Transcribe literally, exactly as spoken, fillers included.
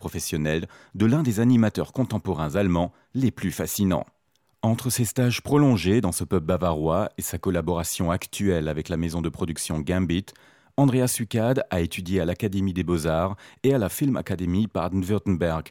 professionnelle de l'un des animateurs contemporains allemands les plus fascinants. Entre ses stages prolongés dans ce pub bavarois et sa collaboration actuelle avec la maison de production Gambit, Andreas Suckad a étudié à l'Académie des Beaux-Arts et à la Filmakademie Baden-Württemberg